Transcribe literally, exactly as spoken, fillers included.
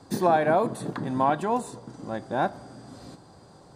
Slide out in modules like that.